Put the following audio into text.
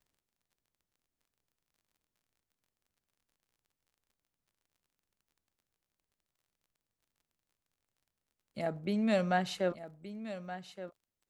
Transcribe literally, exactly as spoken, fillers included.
Ya bilmiyorum ben şey ya bilmiyorum ben şey